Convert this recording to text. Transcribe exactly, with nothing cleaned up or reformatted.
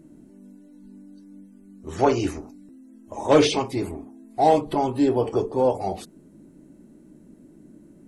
Voyez-vous, ressentez-vous, entendez votre corps en